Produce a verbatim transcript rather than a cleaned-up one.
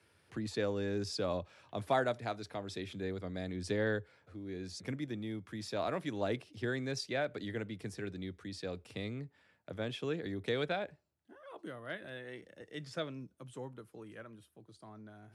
pre-sale is. So I'm fired up to have this conversation today with my man Uzair, who is going to be the new pre-sale. I don't know if you like hearing this yet, but you're going to be considered the new pre-sale king eventually. Are you okay with that? I'll be all right. I, I just haven't absorbed it fully yet. I'm just focused on uh,